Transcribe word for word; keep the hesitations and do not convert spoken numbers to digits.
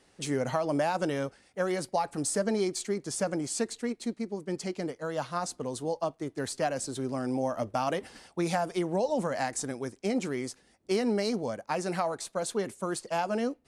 At Harlem Avenue, areas blocked from seventy-eighth Street to seventy-sixth Street. Two people have been taken to area hospitals. We'll update their status as we learn more about it. We have a rollover accident with injuries in Maywood. Eisenhower Expressway at First Avenue.